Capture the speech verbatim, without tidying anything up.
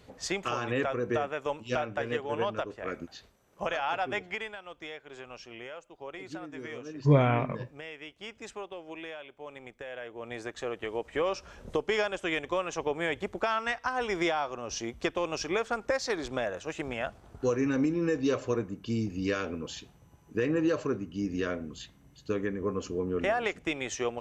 Σύμφωνοι, τα, έπρεπε, τα, δεδο... τα, τα γεγονότα πια είναι. Ωραία, άρα δεν κρίναν ότι έχριζε νοσηλείας, του χορήγησαν αντιβίωση. Wow. Με ειδική της πρωτοβουλία, λοιπόν, η μητέρα, οι γονείς, δεν ξέρω κι εγώ ποιος, το πήγανε στο Γενικό Νοσοκομείο εκεί που κάνανε άλλη διάγνωση και το νοσηλεύσαν τέσσερις μέρες, όχι μία. Μπορεί να μην είναι διαφορετική η διάγνωση. Δεν είναι διαφορετική η διάγνωση στο Γενικό Νοσοκομείο. Ε, άλλη εκτίμηση όμως.